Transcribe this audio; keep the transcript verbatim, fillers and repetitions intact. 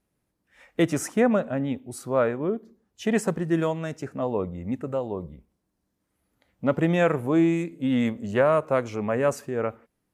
Эти схемы они усваивают через определенные технологии, методологии. Например, вы и я, также моя сфера,